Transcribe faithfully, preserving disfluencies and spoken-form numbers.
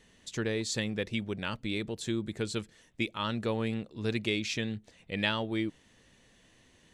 yesterday, saying that he would not be able to because of the ongoing litigation. And now we